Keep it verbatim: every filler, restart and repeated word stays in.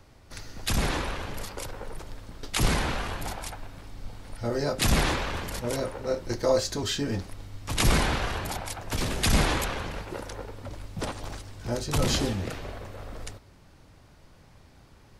Hurry up. Hurry up. Look, the guy's still shooting. How's he not shooting?